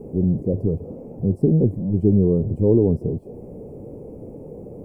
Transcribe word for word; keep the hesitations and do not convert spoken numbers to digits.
didn't get to it. And it seemed like Virginia were in control at one stage.